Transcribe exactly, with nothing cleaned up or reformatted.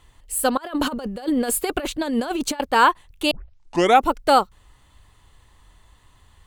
समारंभाबद्दल नसते प्रश्न न विचारता केक करा फक्त.